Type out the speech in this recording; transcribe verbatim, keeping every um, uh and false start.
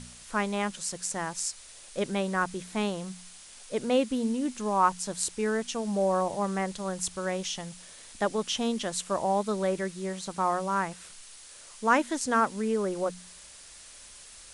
financial success. It may not be fame. It may be new draughts of spiritual, moral, or mental inspiration that will change us for all the later years of our life. Life is not really what